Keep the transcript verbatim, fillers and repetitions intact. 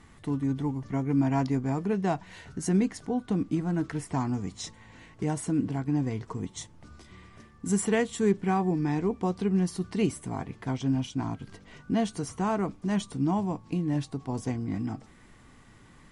studiju drugog programa Radio Beograda, za miks pultom Ivana Krstanović. Ja sam Dragana Veljković. Za sreću i pravu meru potrebne su tri stvari, kaže naš narod. Nešto staro, nešto novo i nešto pozajmljeno.